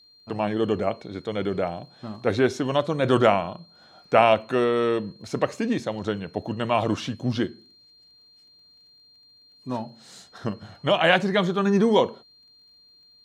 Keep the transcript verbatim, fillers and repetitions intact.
to má někdo dodat, že to nedodá. No. Takže jestli ona to nedodá, tak se pak stydí samozřejmě, pokud nemá hruší kůži. No. No a já ti říkám, že to není důvod.